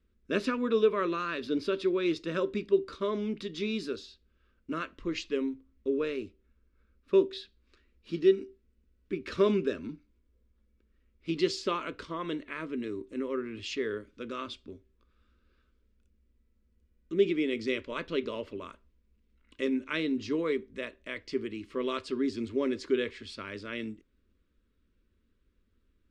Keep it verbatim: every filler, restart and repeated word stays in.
That's how we're to live our lives in such a way as to help people come to Jesus, not push them away. Folks, he didn't become them. He just sought a common avenue in order to share the gospel. Let me give you an example. I play golf a lot, and I enjoy that activity for lots of reasons. One, it's good exercise. I